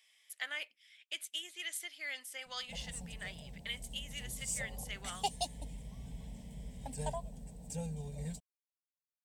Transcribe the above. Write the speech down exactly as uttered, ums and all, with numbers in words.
And I it's easy to sit here and say, "Well, you shouldn't be naive." And it's easy to sit here and say, "Well"